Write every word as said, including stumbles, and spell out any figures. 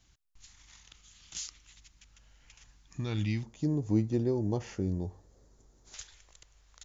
наливкин выделил машину